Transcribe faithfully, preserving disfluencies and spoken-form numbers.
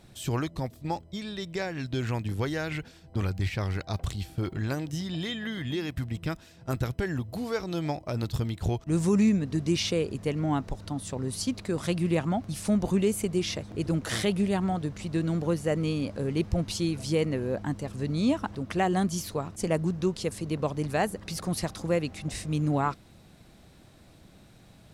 Sur le campement illégal de gens du voyage, dont la décharge a pris feu lundi, l'élu Les Républicains interpelle le gouvernement à notre micro. Le volume de déchets est tellement important sur le site que régulièrement, ils font brûler ces déchets. Et donc régulièrement, depuis de nombreuses années, euh, les pompiers viennent euh, intervenir. Donc là, lundi soir, c'est la goutte d'eau qui a fait déborder le vase, puisqu'on s'est retrouvé avec une fumée noire.